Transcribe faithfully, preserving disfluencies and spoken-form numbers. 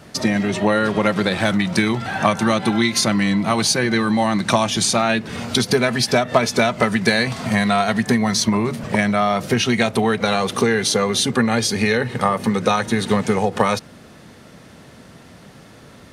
Standards were, whatever they had me do uh, throughout the weeks. I mean, I would say they were more on the cautious side. Just did every step by step every day, and uh, everything went smooth, and uh, officially got the word that I was clear. So it was super nice to hear uh, from the doctors going through the whole process.